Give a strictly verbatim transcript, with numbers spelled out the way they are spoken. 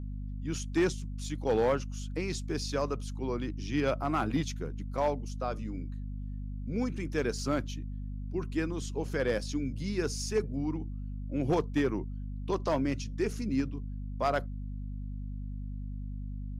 e os textos psicológicos, em especial da psicologia analítica de Carl Gustav Jung. Muito interessante, porque nos oferece um guia seguro, um roteiro totalmente definido para